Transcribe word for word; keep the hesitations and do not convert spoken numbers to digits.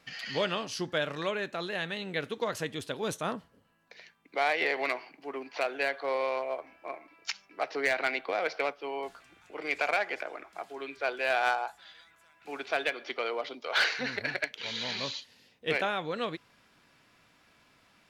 Bueno, Superlore taldea hemen gertukoak zaituztegu, ezta? Bai, e, bueno, buruntzaldeako oh, batzuk garranikoa, beste batzuk urnitarrak, eta, bueno, buruntzaldea, buruntzaldean utziko dugu asuntoa. Mm-hmm. Ondo, ondo. Eta, bueno...